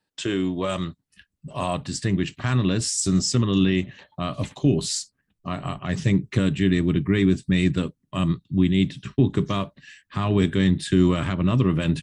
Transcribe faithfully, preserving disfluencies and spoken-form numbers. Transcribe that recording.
to um, our distinguished panelists. And similarly, uh, of course, I, I think uh, Julia would agree with me that um, we need to talk about how we're going to uh, have another event